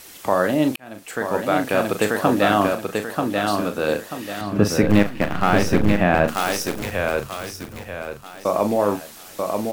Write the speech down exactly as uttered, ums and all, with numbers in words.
part and kind of trickled back up, but they've come down. Up, but they've come down to the the significant highs that we had. Highs that we had. A more a more